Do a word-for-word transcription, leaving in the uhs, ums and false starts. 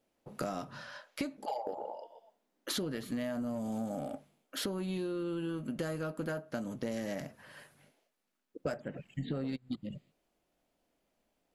とか、結構、そうですね、あの、そういう大学だったので、よかったですね、そういう意味で。